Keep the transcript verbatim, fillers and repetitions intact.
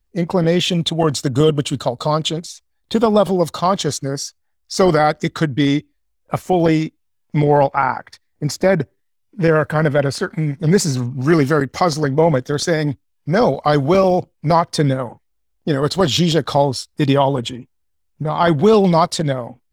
inclination towards the good, which we call conscience, to the level of consciousness so that it could be a fully moral act. Instead, they're kind of at a certain, and this is a really very puzzling moment, they're saying, no, I will not to know. You know, it's what Zizek calls ideology. No, I will not to know.